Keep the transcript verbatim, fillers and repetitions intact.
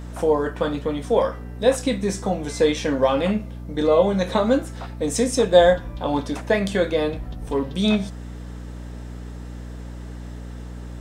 for twenty twenty-four? Let's keep this conversation running below in the comments, and since you're there, I want to thank you again for being here.